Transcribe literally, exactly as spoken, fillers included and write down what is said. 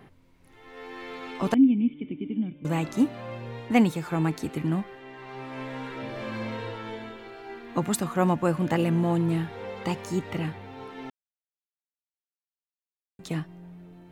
Όταν γεννήθηκε το κίτρινο αρκουδάκι, δεν είχε χρώμα κίτρινο. Όπως το χρώμα που έχουν τα λεμόνια, τα κίτρα.